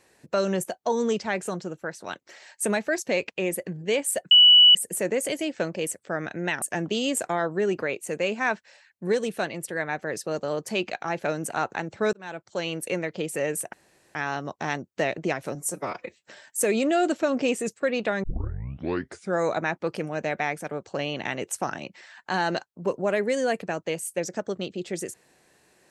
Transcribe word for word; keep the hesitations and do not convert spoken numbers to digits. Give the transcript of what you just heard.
bonus that only tags onto the first one. So my first pick is this. So this is a phone case from Mouse, and these are really great. So they have really fun Instagram adverts where they'll take iPhones up and throw them out of planes in their cases, um, and the, the iPhones survive. So you know the phone case is pretty darn like throw a MacBook in one of their bags out of a plane and it's fine. Um, but what I really like about this, there's a couple of neat features. It's